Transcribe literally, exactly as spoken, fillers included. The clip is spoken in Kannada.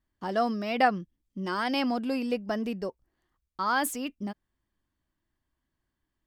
ಹಲೋ ಮೇಡಂ, ನಾನೇ ಮೊದ್ಲು ಇಲ್ಲಿಗ್ ಬಂದಿದ್ದು. ಆ ಸೀಟ್ ನ